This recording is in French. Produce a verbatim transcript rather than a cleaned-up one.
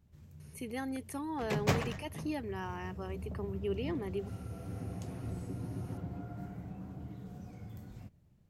Ces derniers temps, euh, on est les quatrièmes là, à avoir été cambriolés. On a des